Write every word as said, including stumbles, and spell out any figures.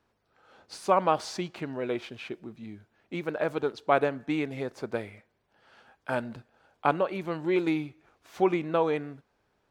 Some are seeking relationship with you, even evidenced by them being here today, and are not even really fully knowing